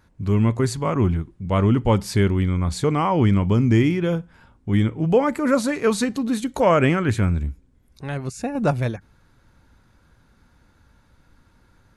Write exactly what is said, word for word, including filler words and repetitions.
Durma com esse barulho. O barulho pode ser o hino nacional, o hino à bandeira. O, hino... o bom é que eu já sei, eu sei tudo isso de cor, hein, Alexandre? É, você é da velha